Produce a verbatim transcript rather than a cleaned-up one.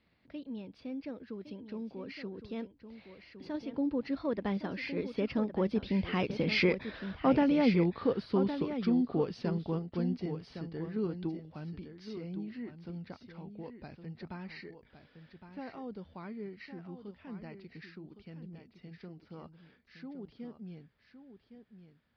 可以免签证入境中国十五天。消息公布之后的半小时，携程国际平台显示，澳大利亚游客搜索中国相关关键词的热度环比前一日增长超过百分之八十。在澳的华人是如何看待这个十五天的免签政策？十五天免十五天免